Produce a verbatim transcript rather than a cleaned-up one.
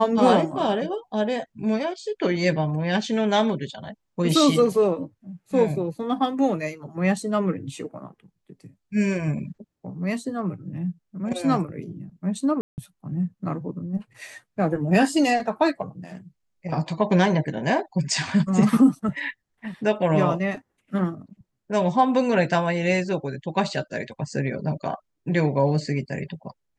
半あ、あれか、分。あれはあれ、もやしといえばもやしのナムルじゃない？美味そうしいの。そうそう。そうそう。うん。その半分をね、今、もやしナムルにしようかなと思ってて。うん。もやしナムルね。もやしナうん。ムルいいね。もやしナムルにしようかね。なるほどね。いや、でももやしね、高いからね。いや、高くないんだけどね、こっちは。うん、だから、いやね。うん。なんか半分ぐらいたまに冷蔵庫で溶かしちゃったりとかするよ。なんか、量が多すぎたりとか。